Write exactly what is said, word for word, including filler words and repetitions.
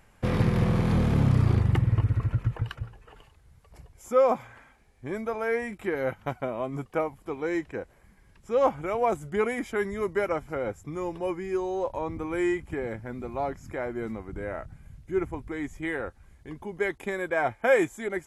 So, in the lake, uh, on the top of the lake. So, that was Billy showing you a bit of a snowmobile on the lake uh, and the log cabin over there. Beautiful place here in Quebec, Canada. Hey, see you next time.